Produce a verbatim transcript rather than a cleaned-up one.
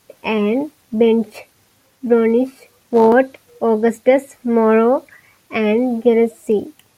Anne, Bence, Brunius, Watt, Augustus, Morrow, and Genesee.